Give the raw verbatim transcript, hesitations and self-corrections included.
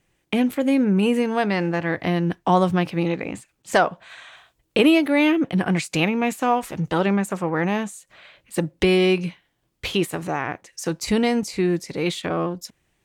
and for the amazing women that are in all of my communities. So Enneagram and understanding myself and building my self-awareness is a big piece of that. So tune into today's show